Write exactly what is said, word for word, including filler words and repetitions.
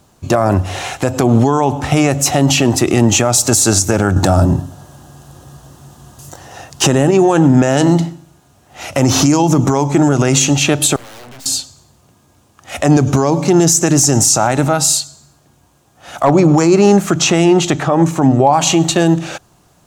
done, that the world pay attention to injustices that are done. Can anyone mend and heal the broken relationships around us and the brokenness that is inside of us? Are we waiting for change to come from Washington